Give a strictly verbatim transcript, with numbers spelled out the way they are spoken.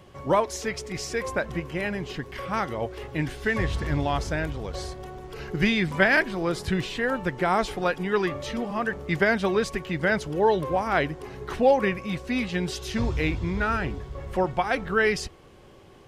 Route sixty-six that began in Chicago and finished in Los Angeles. The evangelists who shared the gospel at nearly two hundred evangelistic events worldwide quoted Ephesians two, eight, and nine. For by grace